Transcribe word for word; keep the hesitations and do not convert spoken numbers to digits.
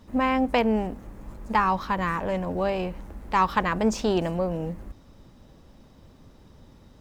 แม่งเป็นดาวคณะเลยนะเว้ยดาวคณะบัญชีนะมึง